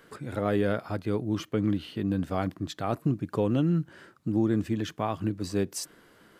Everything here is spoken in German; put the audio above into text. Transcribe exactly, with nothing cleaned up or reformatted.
Reihe hat ja ursprünglich in den Vereinigten Staaten begonnen und wurde in viele Sprachen übersetzt.